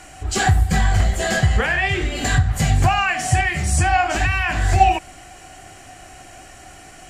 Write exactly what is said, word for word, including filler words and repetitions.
Ready? Five, six, seven, and four.